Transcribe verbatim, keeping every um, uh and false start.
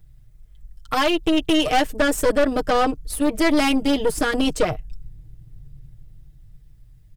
I T T F दा सदर मकाम Switzerland दे Lausanne च ऐ।